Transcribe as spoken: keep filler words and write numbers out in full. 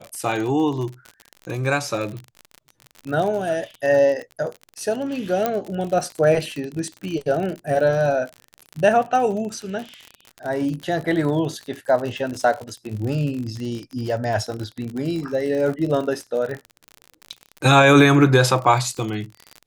Faiolo. É engraçado. Não, é, é, é- Se eu não me engano, uma das quests do espião era derrotar o urso, né? Aí tinha aquele urso que ficava enchendo o saco dos pinguins e, e ameaçando os pinguins, aí era o vilão da história. Ah, eu lembro dessa parte também.